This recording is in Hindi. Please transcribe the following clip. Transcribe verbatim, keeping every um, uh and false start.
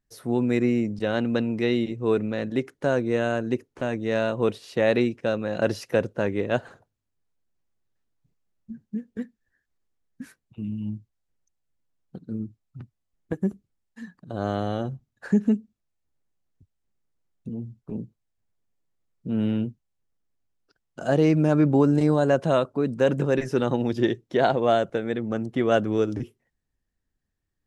वो मेरी जान बन गई और मैं लिखता गया लिखता गया और शायरी का मैं अर्ज करता गया। हम्म, हम्म, हाँ। हम्म, हम्म, अरे मैं अभी बोलने ही वाला था, कोई दर्द भरी सुनाओ मुझे, क्या बात है, मेरे मन की बात बोल दी।